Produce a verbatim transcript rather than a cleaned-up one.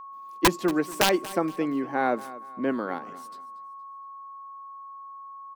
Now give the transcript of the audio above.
is to recite something you have memorized.